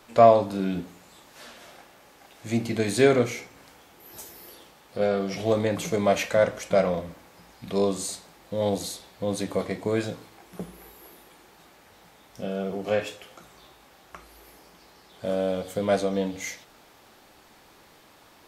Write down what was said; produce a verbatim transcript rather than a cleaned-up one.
total de vinte e dois euros. Uh, os rolamentos foi mais caro, custaram doze, onze, onze e qualquer coisa. Uh, o resto uh, foi mais ou menos